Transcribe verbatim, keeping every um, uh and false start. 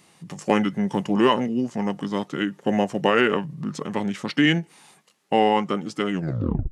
befreundeten Kontrolleur angerufen und habe gesagt: „Ey, komm mal vorbei, er will es einfach nicht verstehen." Und dann ist der Junge